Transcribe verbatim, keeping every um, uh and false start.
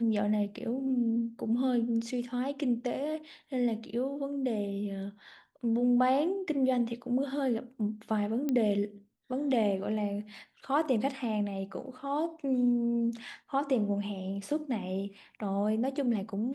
Dạo này kiểu cũng hơi suy thoái kinh tế ấy, nên là kiểu vấn đề ờ, buôn bán kinh doanh thì cũng hơi gặp một vài vấn đề vấn đề gọi là khó tìm khách hàng này, cũng khó ừm, khó tìm nguồn hàng suốt này, rồi nói chung là cũng